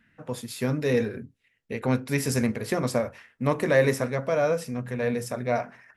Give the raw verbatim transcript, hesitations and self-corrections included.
posición del, eh, como tú dices, de la impresión. O sea, no que la L salga parada, sino que la L salga